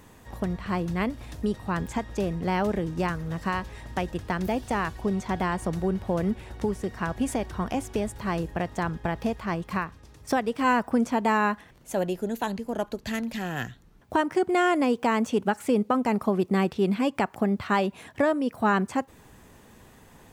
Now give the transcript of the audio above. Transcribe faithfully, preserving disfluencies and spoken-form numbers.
คนไทยนั้นมีความชัดเจนแล้วหรือยังนะคะไปติดตามได้จากคุณชฎาสมบูรณ์ผลผู้สื่อข่าวพิเศษของ เอส บี เอส ไทยประจำประเทศไทยค่ะสวัสดีค่ะคุณชฎาสวัสดีคุณผู้ฟังที่เคารพทุกท่านค่ะความคืบหน้าในการฉีดวัคซีนป้องกันโควิด สิบเก้า ให้กับคนไทยเริ่มมีความชัด